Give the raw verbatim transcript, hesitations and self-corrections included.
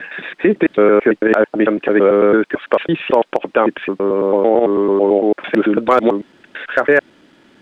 C'était avec avec partie sans portant c'est